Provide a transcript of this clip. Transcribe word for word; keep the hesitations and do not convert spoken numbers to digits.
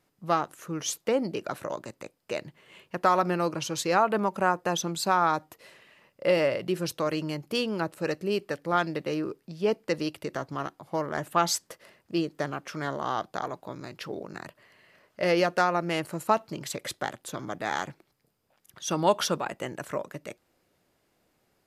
var fullständiga frågetecken. Jag talade med några socialdemokrater som sa att eh, de förstår ingenting, att för ett litet land är det ju jätteviktigt att man håller fast vid internationella avtal och konventioner. Eh, jag talade med en författningsexpert som var där, som också var ett enda frågetecken.